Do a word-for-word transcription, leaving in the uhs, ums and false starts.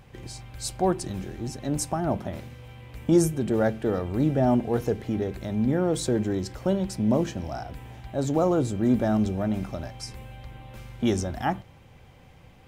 sports injuries, and spinal pain. He's the director of Rebound Orthopedic and Neurosurgery's Clinics Motion Lab, as well as Rebound's running clinics. He is an active